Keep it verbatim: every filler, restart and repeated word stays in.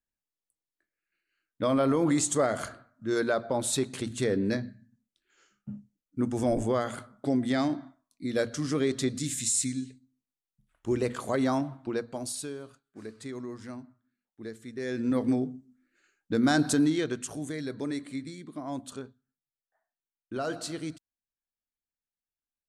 Dans la longue histoire de la pensée chrétienne, nous pouvons voir combien il a toujours été difficile pour les croyants, pour les penseurs, pour les théologiens, pour les fidèles normaux, de maintenir, de trouver le bon équilibre entre l'altérité